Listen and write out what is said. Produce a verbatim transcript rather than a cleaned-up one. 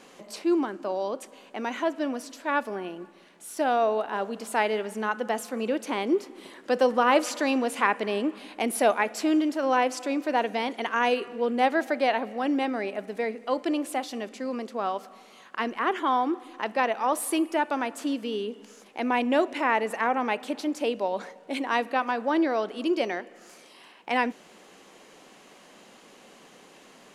two-month-old, and my husband was traveling, so uh, we decided it was not the best for me to attend, but the live stream was happening, and so I tuned into the live stream for that event, and I will never forget, I have one memory of the very opening session of True Woman twelve. I'm at home, I've got it all synced up on my T V, and my notepad is out on my kitchen table, and I've got my one-year-old eating dinner, and I'm